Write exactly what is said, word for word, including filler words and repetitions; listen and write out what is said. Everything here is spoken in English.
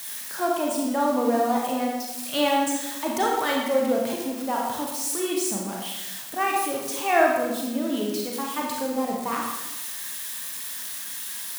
cook, as you know, Marilla, and, and I don't mind going to a picnic without puffed sleeves so much, but I'd feel terribly humiliated if I had to go without a bath.